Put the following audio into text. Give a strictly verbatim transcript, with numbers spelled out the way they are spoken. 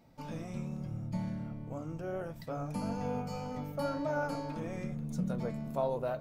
Pain, wonder if I'll ever find my way. Sometimes I follow that